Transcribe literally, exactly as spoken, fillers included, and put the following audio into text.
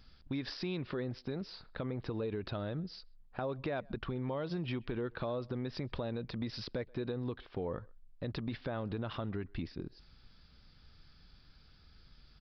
We have seen, for instance, coming to later times, how a gap between Mars and Jupiter caused a missing planet to be suspected and looked for, and to be found in a hundred pieces.